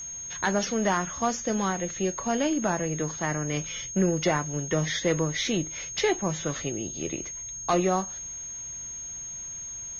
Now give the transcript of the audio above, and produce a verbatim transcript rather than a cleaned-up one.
ازشون درخواست معرفی کالایی برای دختران نوجوان داشته باشید چه پاسخی میگیرید؟ آیا